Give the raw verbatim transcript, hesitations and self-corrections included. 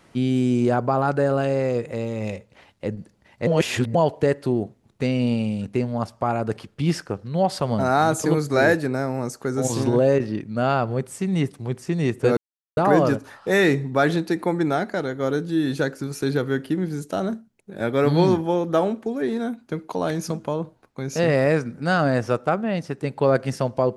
E a balada, ela é, é, é, é um um ao teto, tem, tem umas paradas que pisca. Nossa, mano, Ah, muito sim, os loucura. L E D, né? Umas coisas assim, Uns né? L E D, não, muito sinistro, muito sinistro. É da hora. Acredito. Ei, a gente tem que combinar, cara, agora de, já que você já veio aqui me visitar, né? Agora eu vou, Hum, vou dar um pulo aí, né? Tenho que colar aí em São Paulo pra conhecer. é, é, não, é exatamente. Você tem que colar aqui em São Paulo